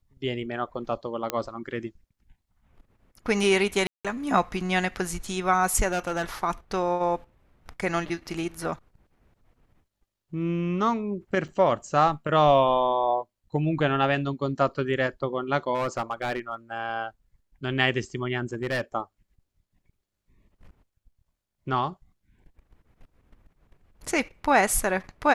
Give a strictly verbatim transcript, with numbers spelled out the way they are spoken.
vieni meno a contatto con la cosa, non credi? Quindi ritieni che la mia opinione positiva sia data dal fatto che non li utilizzo? Mm, Non per forza, però comunque non avendo un contatto diretto con la cosa, magari non, eh, non ne hai testimonianza diretta, no? Sì, può essere, può